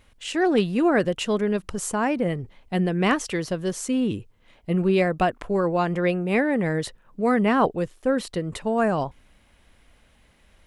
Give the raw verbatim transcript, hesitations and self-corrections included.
Surely you are the children of Poseidon, and the masters of the sea, and we are but poor wandering mariners, worn out with thirst and toil.